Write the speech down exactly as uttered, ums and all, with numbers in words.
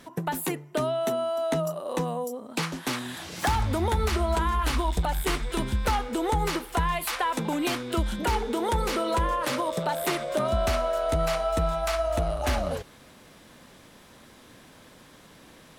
Passito, todo mundo larga o passito, todo mundo faz, tá bonito, todo mundo larga o passito.